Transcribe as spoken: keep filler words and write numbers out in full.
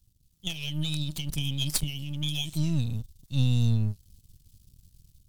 Yeah, I know you can do next week.